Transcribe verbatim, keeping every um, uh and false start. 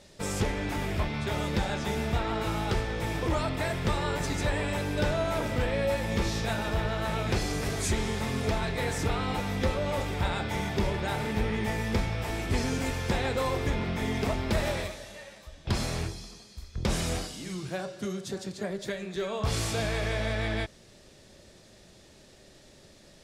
Have to change yourself.